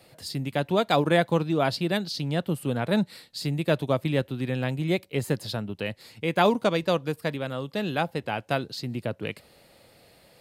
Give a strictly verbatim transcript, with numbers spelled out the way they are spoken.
Sindikatuak aurre akordioa hasieran sinatu zuen arren, sindikatuko afiliatu diren langilek ezetz esan dute. Eta aurka baita ordezkari bana duten Lab eta Atal sindikatuek.